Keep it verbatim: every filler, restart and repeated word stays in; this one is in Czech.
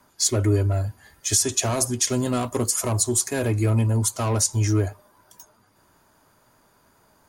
Sledujeme, že se část vyčleněná pro francouzské regiony neustále snižuje.